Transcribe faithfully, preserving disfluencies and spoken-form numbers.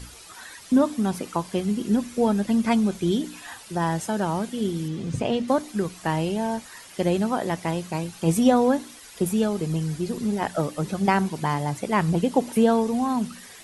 Nước nó sẽ có cái vị nước cua nó thanh thanh một tí, và sau đó thì sẽ vớt được cái cái đấy, nó gọi là cái cái cái riêu ấy, cái riêu để mình ví dụ như là ở ở trong đam của bà là sẽ làm mấy cái cục riêu đúng không?